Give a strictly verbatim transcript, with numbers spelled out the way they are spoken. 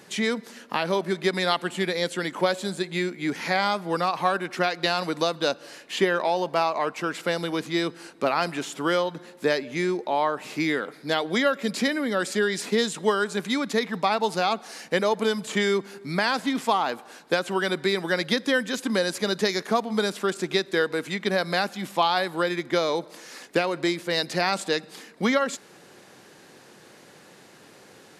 you. I hope you'll give me an opportunity to answer any questions that you, you have. We're not hard to track down. We'd love to share all about our church family with you, but I'm just thrilled that you are here. Now, we are continuing our series, His Words. If you would take your Bibles out and open them to Matthew five, that's where we're going to be, and we're going to get there in just a minute. It's going to take a couple minutes for us to get there, but if you could have Matthew five ready to go, that would be fantastic. We are...